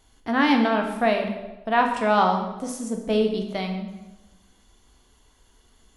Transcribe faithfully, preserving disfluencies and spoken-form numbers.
And I am not afraid, but after all, this is a baby thing.